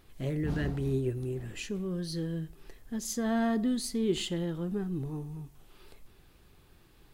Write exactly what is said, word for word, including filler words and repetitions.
Elle m'habille mille choses à sa douce et chère maman.